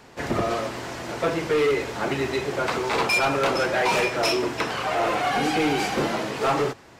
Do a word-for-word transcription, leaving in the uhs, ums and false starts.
कतिपय हामीले देखेका छौँ राम्रो राम्रो गायक गायिकाहरू निकै राम्रो